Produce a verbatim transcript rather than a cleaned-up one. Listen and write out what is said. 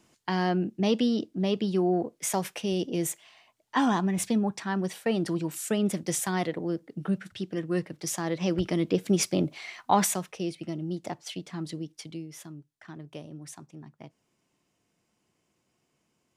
Um, maybe maybe your self-care is, oh, I'm going to spend more time with friends, or your friends have decided, or a group of people at work have decided, hey, we're going to definitely spend our self-cares, we're going to meet up three times a week to do some kind of game or something like that.